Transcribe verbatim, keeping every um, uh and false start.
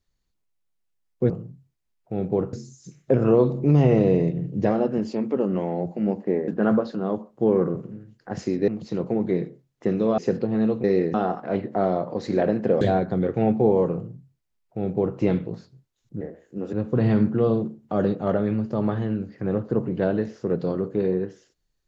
Pues como por el rock me llama la atención, pero no como que estoy tan apasionado por así de, sino como que tiendo a ciertos géneros que a, a- a oscilar entre varios, a cambiar como por como por tiempos. Nosotros, por ejemplo, ahora, ahora mismo estamos más en géneros tropicales, sobre todo lo que es